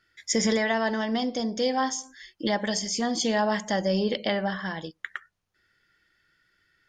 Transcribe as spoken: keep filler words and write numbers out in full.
Se celebraba anualmente en Tebas y la procesión llegaba hasta Deir el-Bahari.